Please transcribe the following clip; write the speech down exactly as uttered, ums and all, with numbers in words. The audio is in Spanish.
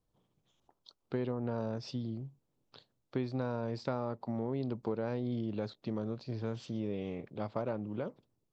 Pero nada, sí, pues nada, estaba como viendo por ahí las últimas noticias así de la farándula.